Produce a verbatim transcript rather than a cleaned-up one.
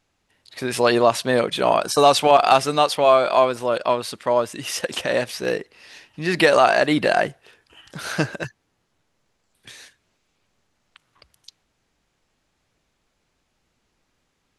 because it's like your last meal. Do you know what? So that's why, as and that's why I was like, I was surprised that you said K F C. You just get that any day.